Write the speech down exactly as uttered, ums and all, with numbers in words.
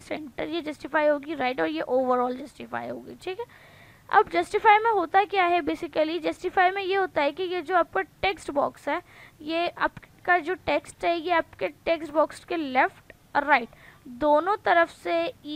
Centre ये justify होगी, right, और ये ओवरऑल जस्टिफाई होगी, ठीक है। अब जस्टिफाई में होता क्या है, बेसिकली जस्टिफाई में ये होता है कि ये जो आपका टेक्स्ट बॉक्स है, ये आपका जो टेक्स्ट है ये आपके टेक्स्ट बॉक्स के लेफ्ट और राइट दोनों तरफ से